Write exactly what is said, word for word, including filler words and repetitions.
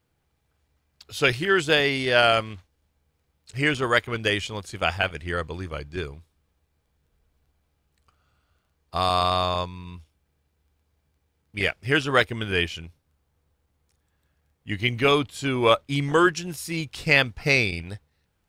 So here's a um, here's a recommendation. Let's see if I have it here. I believe I do. Um, yeah, here's a recommendation. You can go to uh, emergency campaign